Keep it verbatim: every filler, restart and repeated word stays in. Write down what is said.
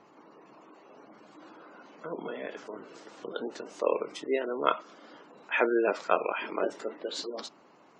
هم يعرفون. وأنت تطور كذي أنا مع حبل الأفكار راح ما أذكر درس الوصف.